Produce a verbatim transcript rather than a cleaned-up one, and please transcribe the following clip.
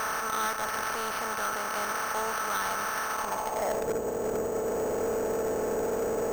Mars Association building in Old Lyme, Connecticut.